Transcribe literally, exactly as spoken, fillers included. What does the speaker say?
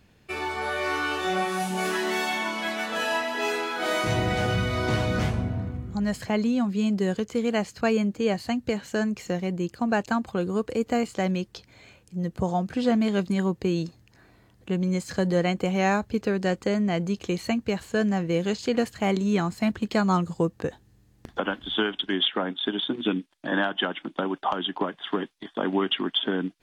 En Australie, on vient de retirer la citoyenneté à cinq personnes qui seraient des combattants pour le groupe État islamique. Ils ne pourront plus jamais revenir au pays. Le ministre de l'Intérieur, Peter Dutton, a dit que les cinq personnes avaient rejeté l'Australie en s'impliquant dans le groupe. They don't deserve to be Australian citizens, and in our judgment, they would pose a great threat if they were to return